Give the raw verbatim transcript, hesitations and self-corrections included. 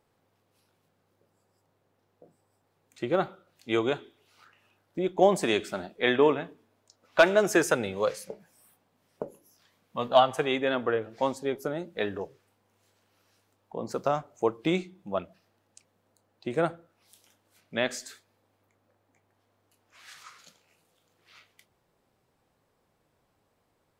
ठीक है ना, ये हो गया। तो ये कौन सी रिएक्शन है? एल्डोल है। कंडेंसेशन नहीं हुआ इसमें, और आंसर यही देना पड़ेगा। कौन सी रिएक्शन है? एल्डोल। कौन सा था? Forty one. ठीक है ना। नेक्स्ट,